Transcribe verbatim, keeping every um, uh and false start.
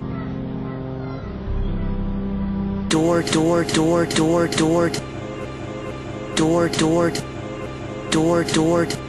Door, door, door, door, door. Door, door. Door, door.